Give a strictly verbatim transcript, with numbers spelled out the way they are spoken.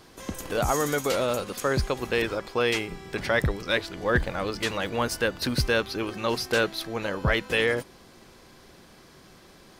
I remember uh, the first couple days I played, the tracker was actually working. I was getting like one step, two steps. It was no steps when they're right there.